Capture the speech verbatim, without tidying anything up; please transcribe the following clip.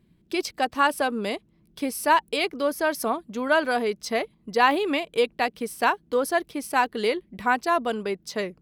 किछु कथासबमे खिस्सा एक दोसरसँ जुड़ल रहैत छै जाहिमे एकटा खिस्सा दोसर खिस्साक लेल ढाँचा बनबैत छै।